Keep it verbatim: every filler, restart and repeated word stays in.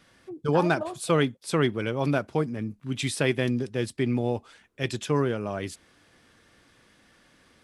So on that, sorry, sorry, Willow, on that point then, would you say then that there's been more editorialized